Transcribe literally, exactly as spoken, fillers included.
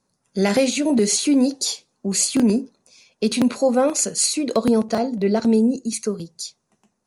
La région de Syunik ou Siounie est une province sud-orientale de l'Arménie historique.